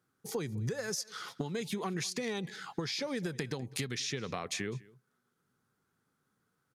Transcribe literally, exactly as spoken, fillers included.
Hopefully this will make you understand or show you that they don't give a shit about you.